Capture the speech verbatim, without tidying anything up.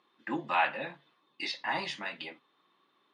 Doe barde is eins my gjin.